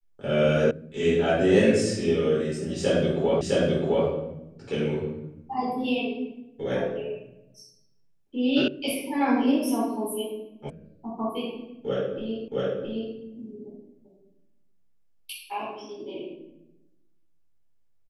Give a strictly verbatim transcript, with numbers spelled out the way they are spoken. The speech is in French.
Euh, et A D N, c'est euh, les initiales de quoi? Initiales de quoi? De quel mot? A D N. Ouais. Ok. Et est-ce que c'est en anglais ou c'est en français? En français. Ouais. Et, Ouais. et, A D N.